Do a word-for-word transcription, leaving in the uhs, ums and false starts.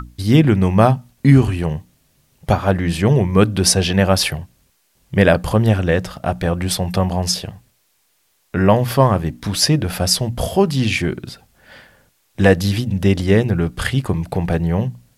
Yé le nomma Hurion, par allusion au mode de sa génération. Mais la première lettre a perdu son timbre ancien. L'enfant avait poussé de façon prodigieuse. La divine délienne le prit comme compagnon